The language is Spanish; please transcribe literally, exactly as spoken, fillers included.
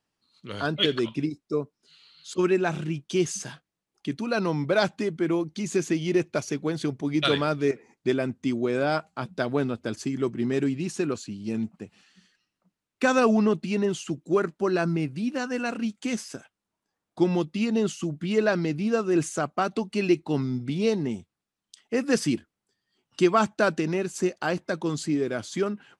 antes de Cristo, sobre la riqueza, que tú la nombraste, pero quise seguir esta secuencia un poquito Dale. más de, de la antigüedad hasta, bueno, hasta el siglo primero, y dice lo siguiente: cada uno tiene en su cuerpo la medida de la riqueza, como tiene en su pie la medida del zapato que le conviene. Es decir, que basta atenerse a esta consideración